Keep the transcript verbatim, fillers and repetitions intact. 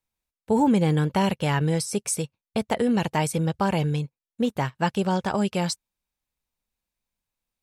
Puhuminen on tärkeää myös siksi, että ymmärtäisimme paremmin, mitä väkivalta oikeasti